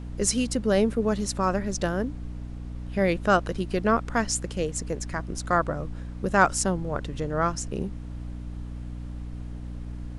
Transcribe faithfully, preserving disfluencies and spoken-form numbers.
Is he to blame for what his father has done? Harry felt that he could not press the case against Captain Scarborough without somewhat of generosity.